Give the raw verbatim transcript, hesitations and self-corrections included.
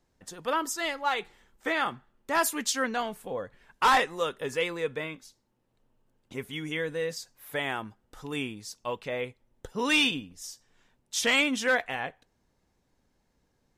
too. But I'm saying, like, fam, that's what you're known for. I look, Azealia Banks, if you hear this, fam, please, okay, please change your act.